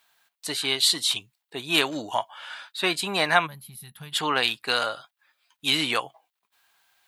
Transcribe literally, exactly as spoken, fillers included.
这些事情的业务齁，所以今年他们其实推出了一个一日游。